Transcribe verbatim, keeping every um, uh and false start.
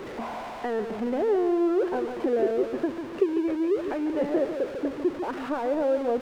Um, hello? Um, hello? Can you hear me? Are you there? Hi, how are you?